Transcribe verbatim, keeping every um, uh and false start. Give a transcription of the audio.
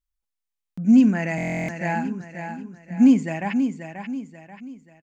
بني مرايا بني زرع